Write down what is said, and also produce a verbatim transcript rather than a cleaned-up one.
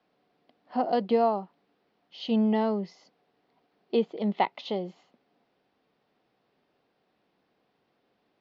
Her ardor, she knows, is infectious.